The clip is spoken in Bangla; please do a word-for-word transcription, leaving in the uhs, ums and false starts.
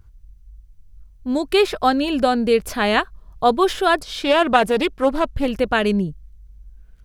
মুকেশ অনিল দ্বন্দ্বের ছায়া অবশ্য আজ শেয়ার বাজারে প্রভাব ফেলতে পারেনি।